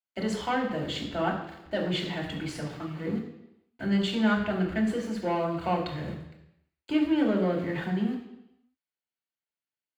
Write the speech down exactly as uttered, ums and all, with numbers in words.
It is hard, though, she thought, that we should have to be so hungry. And then she knocked on the princess's wall and called to her, "Give me a little of your honey."